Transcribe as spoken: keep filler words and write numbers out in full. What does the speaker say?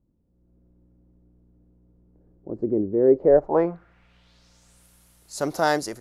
Once again, very carefully. Sometimes if